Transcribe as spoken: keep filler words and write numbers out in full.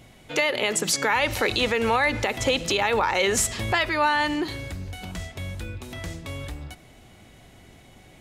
it and subscribe for even more duct tape D I Ys. Bye everyone!